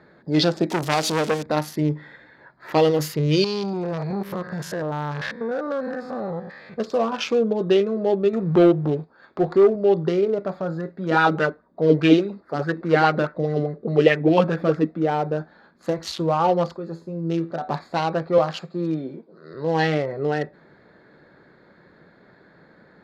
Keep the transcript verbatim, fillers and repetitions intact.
E eu já sei que o Vasco já deve estar assim, falando assim, ih, vamos cancelar. Não, não, eu só acho o Modena um humor meio bobo. Porque o humor dele é pra fazer piada com gay, fazer piada com, com mulher gorda, fazer piada sexual, umas coisas assim meio ultrapassadas que eu acho que não é, não é